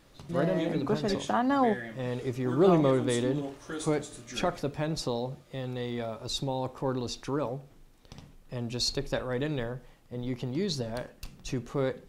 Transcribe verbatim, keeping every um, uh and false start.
Gue tahu. And if you're really motivated, put chuck the pencil in a, uh, a small cordless drill and just stick that right in there, and you can use that to put